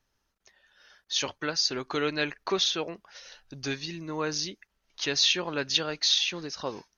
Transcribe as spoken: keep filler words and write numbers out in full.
Sur place, c'est le colonel Cosseron de Villenoisy qui assure la direction des travaux.